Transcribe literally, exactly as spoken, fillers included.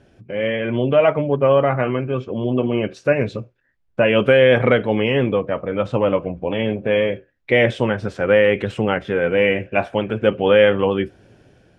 Eh, el mundo de la computadora realmente es un mundo muy extenso. O sea, yo te recomiendo que aprendas sobre los componentes, qué es un S S D, qué es un H D D, las fuentes de poder, los